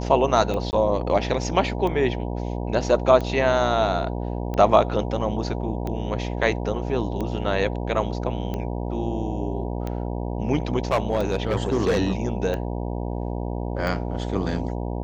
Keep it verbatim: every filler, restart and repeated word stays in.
falou nada, ela só... Eu acho que ela se machucou mesmo. Nessa época ela tinha... Tava cantando uma música com, com acho que Caetano Veloso. Na época era uma música muito... Muito, muito famosa. Acho eu que acho a Você é Linda. É, acho que eu lembro.